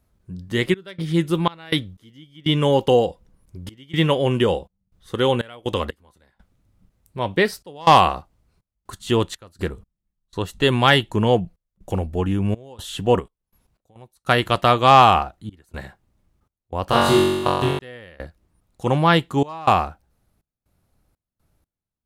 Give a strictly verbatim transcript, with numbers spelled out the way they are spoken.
できるだけ歪まないギリギリの音、ギリギリの音量、それを狙うことができますね。まあベストは、口を近づける。そしてマイクのこのボリュームを絞る。この使い方がいいですね。私って、このマイクは、